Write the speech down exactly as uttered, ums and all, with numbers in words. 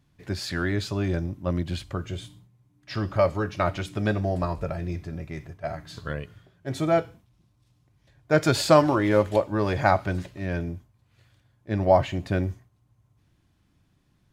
this seriously and let me just purchase true coverage, not just the minimal amount that I need to negate the tax. Right. And so that that's a summary of what really happened in in Washington.